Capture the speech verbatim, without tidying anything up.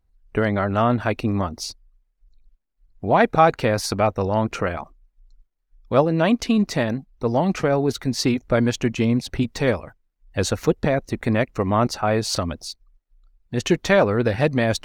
during our non-hiking months. Why podcasts about the Long Trail? Well, in nineteen ten, the Long Trail was conceived by Mister James P. Taylor as a footpath to connect Vermont's highest summits. Mister Taylor, the headmaster